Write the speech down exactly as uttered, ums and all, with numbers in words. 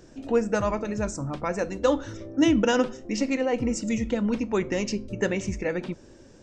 coisa da nova atualização, rapaziada. Então, lembrando, deixa aquele like nesse vídeo que é muito importante e também se inscreve aqui